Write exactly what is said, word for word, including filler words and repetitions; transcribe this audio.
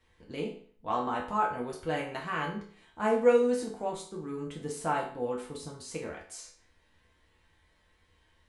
While my partner was playing the hand, I rose and crossed the room to the sideboard for some cigarettes.